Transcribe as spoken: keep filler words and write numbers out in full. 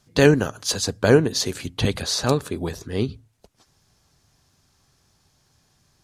Donuts as a bonus if you take a selfie with me.